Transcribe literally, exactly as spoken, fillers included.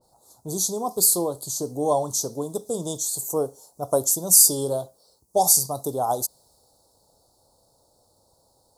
Não existe nenhuma pessoa que chegou aonde chegou, independente se for na parte financeira, posses materiais.